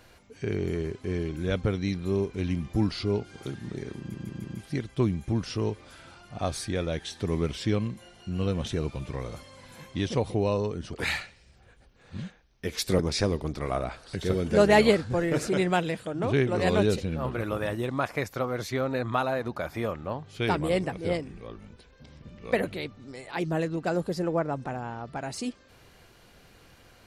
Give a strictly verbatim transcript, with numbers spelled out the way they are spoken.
eh, eh, le ha perdido el impulso, eh, un cierto impulso hacia la extroversión no demasiado controlada. Y eso ha jugado en su contra. Extra demasiado controlada. Lo de ayer, por ir, sin ir más lejos, ¿no? Sí, lo de anoche. No, hombre, lo de ayer más que extroversión es mala educación, ¿no? Sí, también, también. Igualmente, igualmente. Pero que hay maleducados que se lo guardan para, para sí.